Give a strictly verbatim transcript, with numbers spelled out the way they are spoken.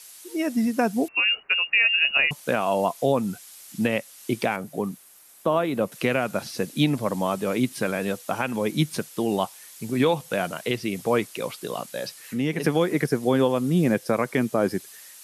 Mietin sitä, että mun opettajalla on ne ikään kuin taidot kerätä sen informaatio itselleen, jotta hän voi itse tulla niin kuin johtajana esiin poikkeustilanteessa. Niin, eikä, Et, se voi, eikä se voi olla niin, että sä rakentaisit